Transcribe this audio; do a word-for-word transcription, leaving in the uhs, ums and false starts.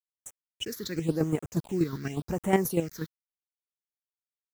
Wszyscy czegoś ode mnie oczekują, mają pretensje o coś.